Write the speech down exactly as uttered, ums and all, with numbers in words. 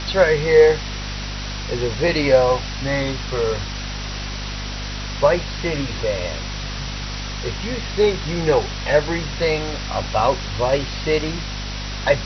This right here is a video made for Vice City fans. If you think you know everything about Vice City,